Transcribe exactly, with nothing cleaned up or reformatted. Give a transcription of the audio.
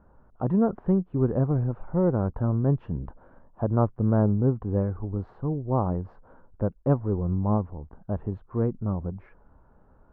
I do not think you would ever have heard our town mentioned had not the man lived there who was so wise that everyone marveled at his great knowledge.